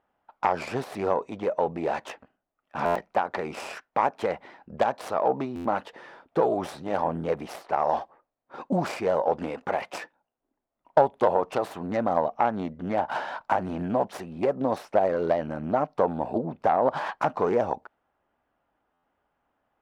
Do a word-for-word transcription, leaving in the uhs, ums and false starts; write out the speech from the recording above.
a že si ho ide objať. Ale takej špate dať sa objímať, to už z neho nevystalo. Ušiel od nej preč. Od toho času nemal ani dňa, ani noci, jednostaj len na tom hútal, ako jeho